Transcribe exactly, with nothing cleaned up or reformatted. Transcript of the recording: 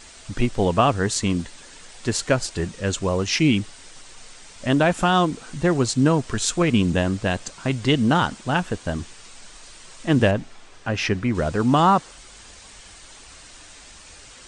The people about her seemed disgusted as well as she, and I found there was no persuading them that I did not laugh at them, and that I should be rather mob.